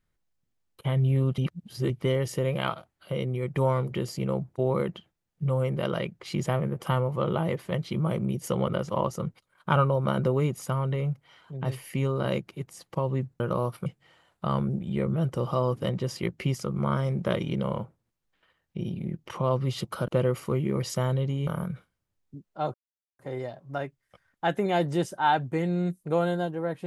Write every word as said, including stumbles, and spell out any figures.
Can you do you sit there sitting out in your dorm just, you know, bored, knowing that like she's having the time of her life and she might meet someone that's awesome? I don't know, man. The way it's sounding, I hmm feel like it's probably better off um your mental health and just your peace of mind that, you know, you probably should cut better for your sanity, man. Okay, yeah. Like I think I just I've been going in that direction.